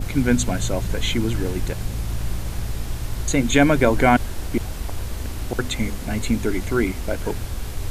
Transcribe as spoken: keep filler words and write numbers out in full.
convince myself that she was really dead. Saint Gemma Galgani, fourteenth, nineteen thirty-three, by Pope